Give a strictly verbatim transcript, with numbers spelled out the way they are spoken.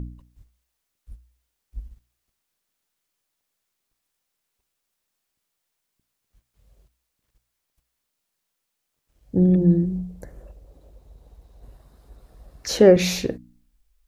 嗯，确实。